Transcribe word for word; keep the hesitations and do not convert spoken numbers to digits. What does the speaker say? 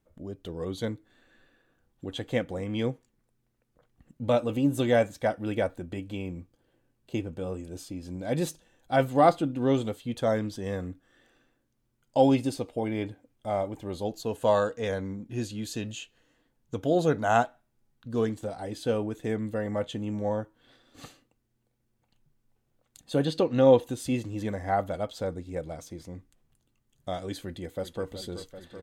with DeRozan, which I can't blame you. But LaVine's the guy that's got really got the big game capability this season. I just, I've rostered DeRozan a few times and always disappointed uh, with the results so far and his usage. The Bulls are not going to the I S O with him very much anymore. So I just don't know if this season he's going to have that upside like he had last season, uh, at least for D F S purposes.